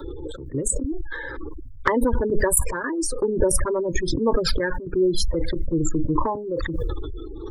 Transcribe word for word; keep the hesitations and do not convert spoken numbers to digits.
Einfach damit das klar ist, und das kann man natürlich immer verstärken durch, der kriegt einen gefüllten Kong, der kriegt